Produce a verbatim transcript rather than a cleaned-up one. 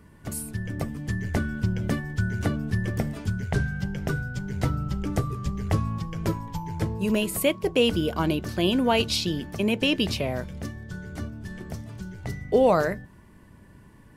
You may sit the baby on a plain white sheet in a baby chair, or